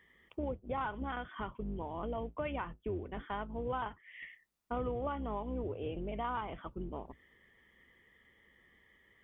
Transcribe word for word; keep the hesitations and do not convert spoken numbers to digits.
พูดยากมากค่ะคุณหมอเราก็อยากอยู่นะคะเพราะว่าเรารู้ว่าน้องอยู่เองไม่ได้ค่ะคุณหมอ